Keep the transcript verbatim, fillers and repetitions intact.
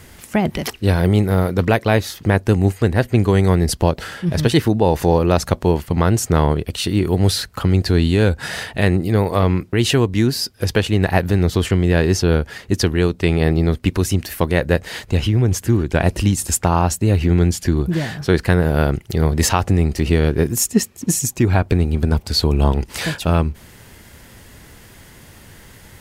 Fred. Yeah, I mean, uh, the Black Lives Matter movement has been going on in sport, mm-hmm. especially football, for the last couple of months now, actually almost coming to a year. And, you know, um, racial abuse, especially in the advent of social media, is a it's a real thing. And, you know, people seem to forget that they're humans too. The athletes, the stars, they are humans too. Yeah. So it's kind of, uh, you know, disheartening to hear that it's, this, this is still happening even after so long. That's right. Um,